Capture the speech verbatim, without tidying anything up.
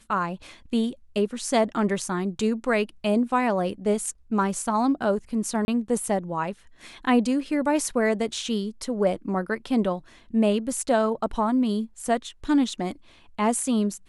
I, the aforesaid undersigned, do break and violate this my solemn oath concerning the said wife, I do hereby swear that she, to wit, Margaret Kendall, may bestow upon me such punishment as seems